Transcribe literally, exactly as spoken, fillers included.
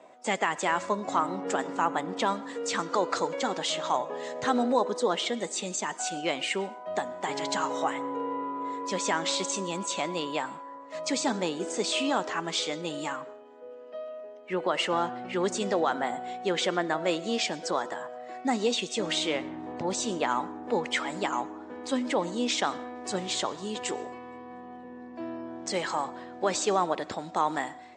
在大家疯狂转发文章、抢购口罩的时候，他们默不作声地签下请愿书，等待着召唤。就像十七年前那样，就像每一次需要他们时那样。如果说如今的我们有什么能为医生做的，那也许就是不信谣、不传谣，尊重医生，遵守医嘱。最后，我希望我的同胞们